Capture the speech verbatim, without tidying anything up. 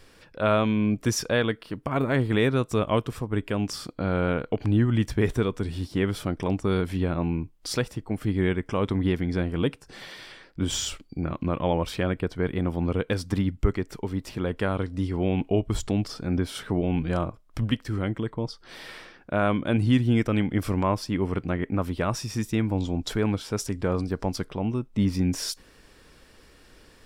Um, het is eigenlijk een paar dagen geleden dat de autofabrikant uh, opnieuw liet weten dat er gegevens van klanten via een slecht geconfigureerde cloud-omgeving zijn gelekt. Dus nou, naar alle waarschijnlijkheid weer een of andere S drie bucket of iets gelijkaardig die gewoon open stond en dus gewoon ja, publiek toegankelijk was. Um, en hier ging het dan om informatie over het na- navigatiesysteem van zo'n tweehonderdzestigduizend Japanse klanten die sinds